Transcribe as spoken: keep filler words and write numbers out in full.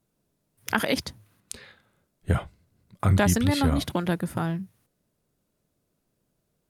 Ach echt? Ja, angeblich. Da sind wir noch ja. nicht runtergefallen.